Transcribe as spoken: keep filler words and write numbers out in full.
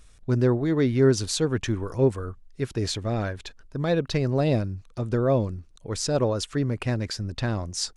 When their weary years of servitude were over, if they survived, they might obtain land of their own or settle as free mechanics in the towns.